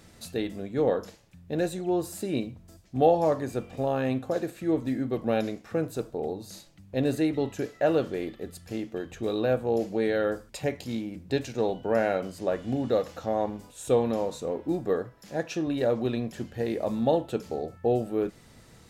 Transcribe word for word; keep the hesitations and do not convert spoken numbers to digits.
Upstate New York, and as you will see, Mohawk is applying quite a few of the Uber branding principles and is able to elevate its paper to a level where techie digital brands like moo dot com, Sonos, or Uber actually are willing to pay a multiple over